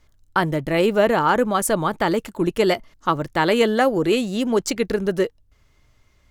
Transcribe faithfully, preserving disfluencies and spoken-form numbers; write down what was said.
அந்த டிரைவர் ஆறு மாசமா தலைக்கு குளிக்கல, அவர் தலையெல்லாம் ஒரே ஈ மொச்சுக்கிட்டு இருந்தது.